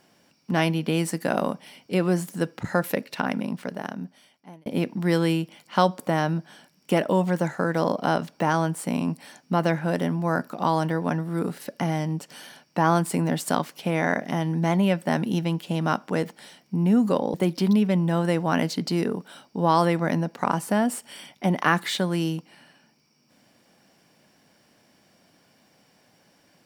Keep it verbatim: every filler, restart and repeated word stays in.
ninety days ago, it was the perfect timing for them. And it really helped them get over the hurdle of balancing motherhood and work all under one roof and balancing their self-care. And many of them even came up with new goals they didn't even know they wanted to do while they were in the process, and actually